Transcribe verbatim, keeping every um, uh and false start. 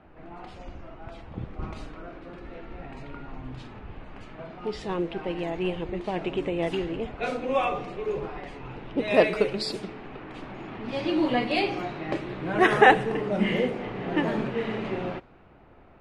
ये शाम की तैयारी, यहाँ पे पार्टी की तैयारी हो रही है।